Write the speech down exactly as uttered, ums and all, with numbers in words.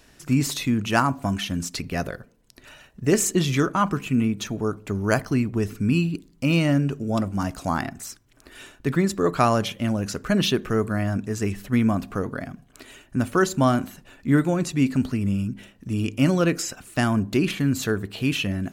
these two job functions together. This is your opportunity to work directly with me and one of my clients. The Greensboro College Analytics Apprenticeship Program is a three-month program. In the first month, you're going to be completing the Analytics Foundation certification